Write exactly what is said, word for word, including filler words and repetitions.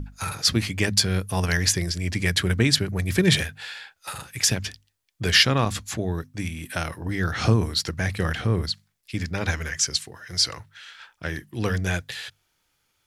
uh, so we could get to all the various things you need to get to in a basement when you finish it. Uh, except the shutoff for the uh, rear hose, the backyard hose, he did not have an access for. And so I learned that